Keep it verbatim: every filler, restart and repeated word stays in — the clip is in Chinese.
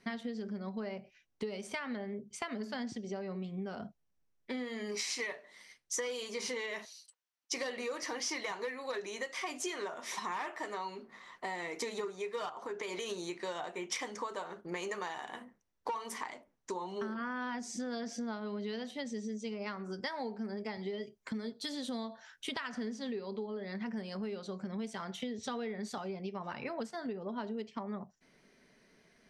那确实可能会对厦门，厦门算是比较有名的。嗯，是，所以就是这个旅游城市两个如果离得太近了，反而可能呃就有一个会被另一个给衬托的没那么光彩夺目啊。是的，是的，我觉得确实是这个样子。但我可能感觉，可能就是说，去大城市旅游多的人，他可能也会有时候可能会想去稍微人少一点的地方吧。因为我现在旅游的话，就会挑那种